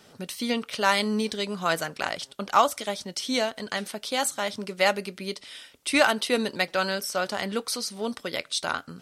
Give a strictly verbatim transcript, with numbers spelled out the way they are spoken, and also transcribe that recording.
mit vielen kleinen, niedrigen Häusern gleicht. Und ausgerechnet hier, in einem verkehrsreichen Gewerbegebiet, Tür an Tür mit McDonald's, sollte ein Luxus-Wohnprojekt starten.